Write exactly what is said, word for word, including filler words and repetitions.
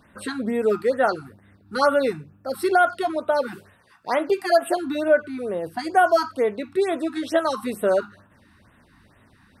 Corruption bureau के जाल में। नाज़रीन, तफसीलात के मुताबिक एंटी करप्शन ब्यूरो टीम ने सईदाबाद के डिप्टी एजुकेशन ऑफिसर